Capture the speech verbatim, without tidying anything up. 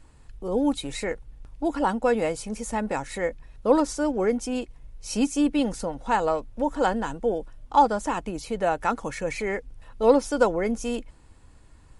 俄乌局势。乌克兰官员星期三表示，俄罗斯无人机袭击并损坏了乌克兰南部奥德萨地区的港口设施。俄罗斯的无人机